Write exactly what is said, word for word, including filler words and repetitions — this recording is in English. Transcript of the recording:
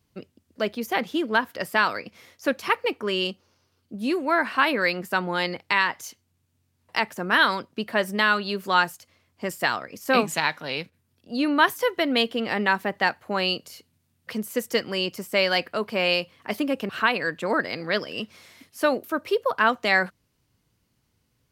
like you said, he left a salary. So technically, you were hiring someone at X amount because now you've lost his salary. So exactly. You must have been making enough at that point consistently to say, like, okay, I think I can hire Jordan, really. So for people out there,